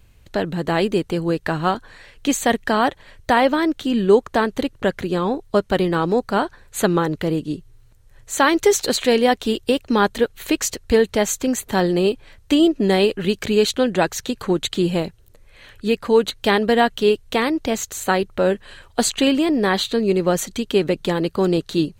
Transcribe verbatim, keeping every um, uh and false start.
पर बधाई देते हुए कहा कि सरकार ताइवान की लोकतांत्रिक प्रक्रियाओं और परिणामों का सम्मान करेगी। साइंटिस्ट ऑस्ट्रेलिया की एकमात्र फिक्स्ड पिल टेस्टिंग स्थल ने तीन नए रिक्रिएशनल ड्रग्स की खोज की है। ये खोज कैनबरा के कैन टेस्ट साइट पर ऑस्ट्रेलियन नेशनल यूनिवर्सिटी के वैज्ञानिकों ने की।